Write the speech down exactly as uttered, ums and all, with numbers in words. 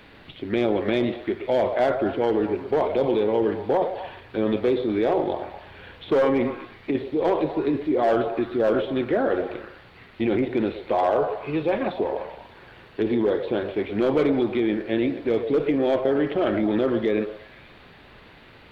to mail a manuscript off after it's already been bought. Doubleday had already bought, and on the basis of the outline. So I mean, it's the it's the, it's the artist it's the artist in the garret again. You know, he's going to starve his ass off if he writes science fiction. Nobody will give him any. They'll flip him off every time. He will never get it.